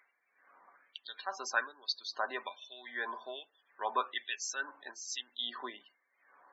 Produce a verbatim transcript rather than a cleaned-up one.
The class assignment was to study about Ho Yuen Ho, Robert Ibbetson, and Sim Yi Hui.